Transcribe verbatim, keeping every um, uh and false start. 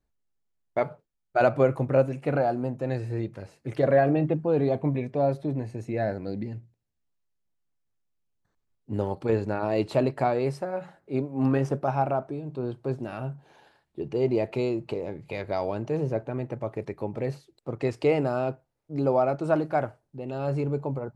pa- para poder comprarte el que realmente necesitas, el que realmente podría cumplir todas tus necesidades, más bien. No, pues nada, échale cabeza y un mes se pasa rápido, entonces pues nada, yo te diría que, que, que aguantes exactamente para que te compres, porque es que de nada, lo barato sale caro, de nada sirve comprar